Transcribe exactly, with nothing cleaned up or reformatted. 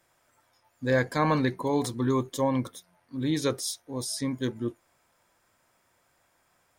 They are commonly called blue-tongued lizards or simply blue.